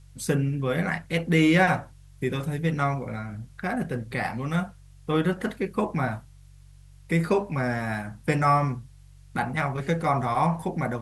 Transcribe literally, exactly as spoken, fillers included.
Sinh với lại ét đê á, thì tôi thấy Venom gọi là khá là tình cảm luôn á. Tôi rất thích cái khúc mà cái khúc mà Venom đánh nhau với cái con đó, khúc mà đầu